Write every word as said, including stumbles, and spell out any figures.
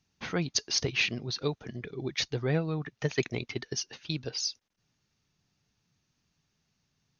freight station was opened which the railroad designated as Phoebus.